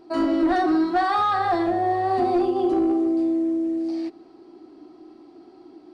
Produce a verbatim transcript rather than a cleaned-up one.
on my mind.